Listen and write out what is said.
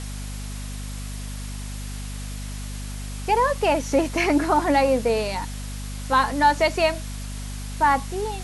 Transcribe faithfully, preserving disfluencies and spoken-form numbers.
Creo que sí tengo la idea. Pa- no sé si en patín.